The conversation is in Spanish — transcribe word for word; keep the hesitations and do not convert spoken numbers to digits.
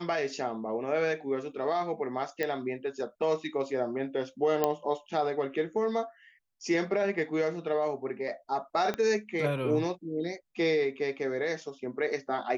chamba es chamba. Uno debe de cuidar su trabajo, por más que el ambiente sea tóxico, si el ambiente es bueno, o sea, de cualquier forma, siempre hay que cuidar su trabajo, porque aparte de que claro. uno tiene que, que, que ver eso, siempre está, hay